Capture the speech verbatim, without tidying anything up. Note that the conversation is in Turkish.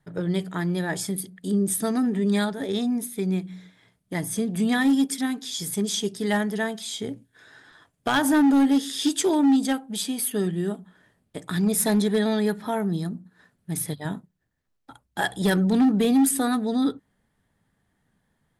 Örnek anne ver. Şimdi insanın dünyada en seni yani seni dünyaya getiren kişi, seni şekillendiren kişi bazen böyle hiç olmayacak bir şey söylüyor. E, anne sence ben onu yapar mıyım? Mesela. A- Ya bunun benim sana bunu